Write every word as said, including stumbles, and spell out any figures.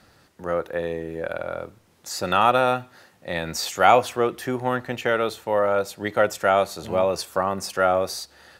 wrote a uh, sonata, and Strauss wrote two horn concertos for us, Richard Strauss as mm. well as Franz Strauss.